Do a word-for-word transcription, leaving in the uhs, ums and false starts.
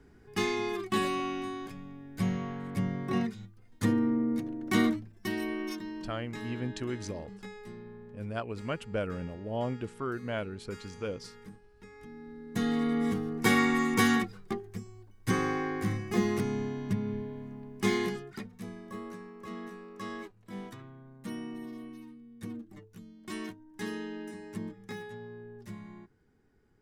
Time even to exalt. And that was much better in a long-deferred matter such as this.